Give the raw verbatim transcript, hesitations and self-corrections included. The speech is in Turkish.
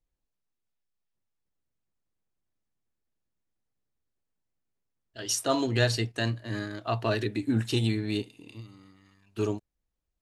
Ya İstanbul gerçekten e, apayrı bir ülke gibi bir e, durum.